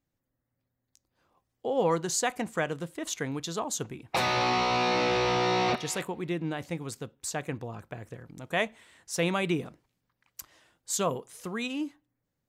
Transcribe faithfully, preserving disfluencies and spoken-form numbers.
Or the second fret of the fifth string, which is also B. Just like what we did in, I think it was the second block back there, okay? Same idea. So three,